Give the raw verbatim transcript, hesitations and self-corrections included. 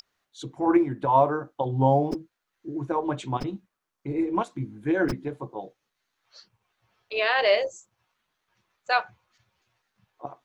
supporting your daughter alone without much money? It must be very difficult. Yeah, it is. So. Uh,